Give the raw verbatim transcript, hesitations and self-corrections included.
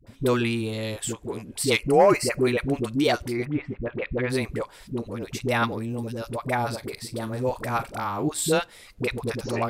titoli su, sia i tuoi sia quelli appunto di altri registi, perché per esempio dunque noi citiamo il nome della tua casa che si chiama Evoca Art House, che potete trovare